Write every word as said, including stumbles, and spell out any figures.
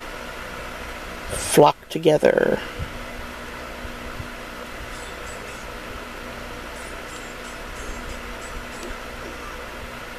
flock together.